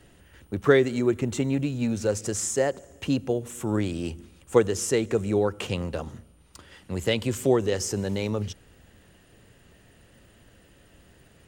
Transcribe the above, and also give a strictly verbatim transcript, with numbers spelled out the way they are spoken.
We pray that you would continue to use us to set people free for the sake of your kingdom. And we thank you for this in the name of Jesus.